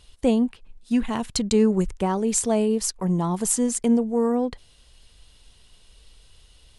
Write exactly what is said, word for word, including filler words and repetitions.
think you have to do with galley slaves or novices in the world?